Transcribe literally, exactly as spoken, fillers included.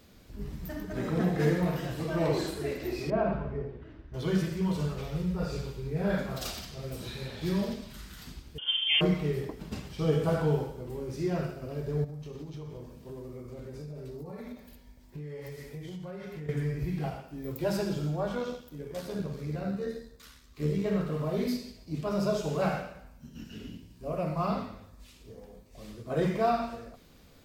de cómo queremos nosotros eh, llegar, porque nosotros insistimos en herramientas y oportunidades para, para la superación. Eh, que yo destaco, como decía, la verdad que tengo mucho orgullo por, por lo que representa el Uruguay, que, que es un país que identifica lo que hacen los uruguayos y lo que hacen los migrantes que eligen nuestro país y pasa a ser su hogar. De ahora en más, cuando te parezca,